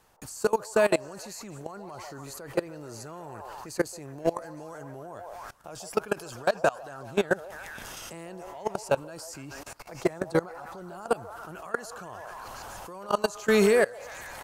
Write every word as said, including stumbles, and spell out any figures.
It's so exciting. Once you see one mushroom, you start getting in the zone. You start seeing more and more and more. I was just looking at this red belt down here, and all of a sudden I see a Ganoderma applanatum, an artist conch, growing on this tree here.